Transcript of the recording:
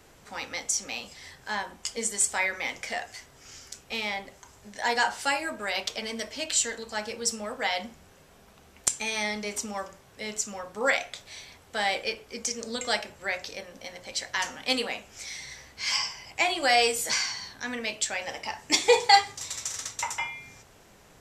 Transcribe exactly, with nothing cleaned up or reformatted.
appointment to me um, is this Fireman cup. And I got Fire Brick, and in the picture it looked like it was more red, and it's more it's more brick, but it, it didn't look like a brick in, in the picture. I don't know. Anyway, anyways, I'm going to make Troy another cup.